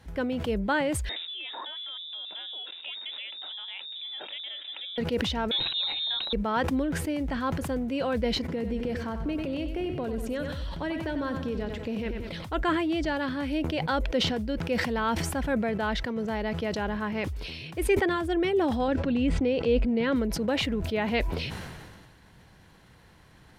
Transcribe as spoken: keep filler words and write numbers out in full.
कमी के बायस के पेशावर के बाद मुल्क से इंतहा पसंदी और दहशतगर्दी के खात्मे के लिए कई पॉलिसियाँ और इक़दाम किए जा चुके हैं और कहा यह जा रहा है कि अब तशद्दुद के ख़िलाफ़ सफ़र बर्दाश्त का मुज़ाहरा किया जा रहा है। इसी तनाज़ुर में लाहौर पुलिस ने एक नया मंसूबा शुरू किया है।